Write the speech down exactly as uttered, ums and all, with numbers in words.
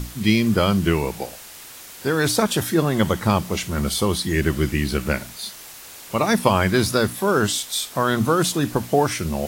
deemed undoable. There is such a feeling of accomplishment associated with these events. What I find is that firsts are inversely proportional